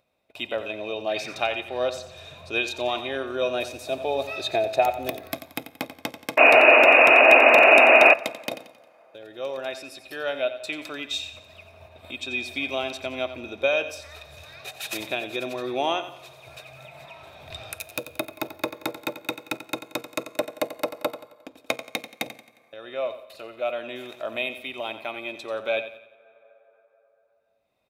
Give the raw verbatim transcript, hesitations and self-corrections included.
keep everything a little nice and tidy for us. So they just go on here real nice and simple, just kind of tapping it. There we go, we're nice and secure. I've got two for each, each of these feed lines coming up into the beds. We can kind of get them where we want. There we go. So we've got our new, our main feed line coming into our bed.